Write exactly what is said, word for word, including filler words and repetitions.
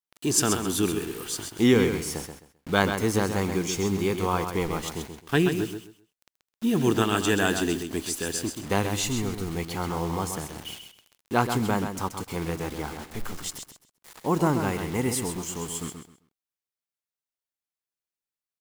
insana huzur veriyorsan. İyi öyleyse. Ben tezelden görüşelim diye dua etmeye başlayayım. Hayırdır? Niye buradan acele acele gitmek istersin ki? Dervişin yurdu mekanı olmaz derler. Lakin ben Tapduk Emre dergâhına pek alıştım. Oradan gayrı neresi olursa olsun